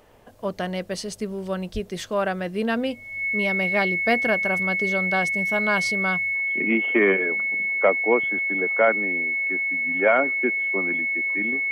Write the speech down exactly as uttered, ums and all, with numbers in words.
όταν έπεσε στη βουβονική της χώρα με δύναμη μια μεγάλη πέτρα, τραυματίζοντάς την θανάσιμα. Είχε κακώσει στη λεκάνη και στην κοιλιά και στη σπονδυλική στήλη.